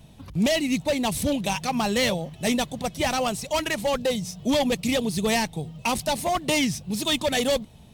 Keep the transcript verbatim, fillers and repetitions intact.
Meli ilikuwa inafunga kama leo na inakupatia allowance only four days. Uwe umekiria mzigo yako. After four days mzigo iko Nairobi.